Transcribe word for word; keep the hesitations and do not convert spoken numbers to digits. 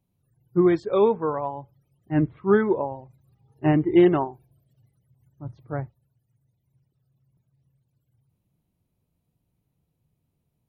who is over all and through all and in all. Let's pray.